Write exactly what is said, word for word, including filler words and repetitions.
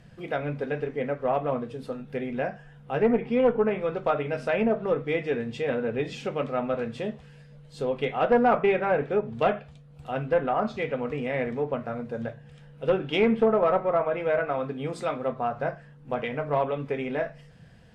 தூக்கிட்டாங்கன்னு தெரியல, திருப்பி என்ன ப்ராப்ளம் வந்துச்சுன்னு சொல்ல தெரியல. அதே மாதிரி கீழே கூட இங்கே வந்து பார்த்தீங்கன்னா சைன் அப்னு ஒரு பேஜ் இருந்துச்சு, அதில் ரெஜிஸ்டர் பண்ணுற மாதிரி இருந்துச்சு. ஸோ ஓகே, அதெல்லாம் அப்படியே தான் இருக்குது. பட் அந்த லான்ச் டேட்டை மட்டும் ஏன் ரிமூவ் பண்ணிட்டாங்கன்னு தெரியல. அதாவது கேம்ஸோட வரப்போகிற மாதிரி வேற நான் வந்து நியூஸ்லாம் கூட பார்த்தேன், பட் என்ன ப்ராப்ளம் தெரியல.